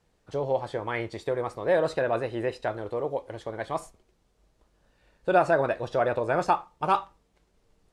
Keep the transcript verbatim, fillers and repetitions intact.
情報発信を毎日しておりますので、よろしければぜひぜひチャンネル登録をよろしくお願いします。それでは最後までご視聴ありがとうございました。また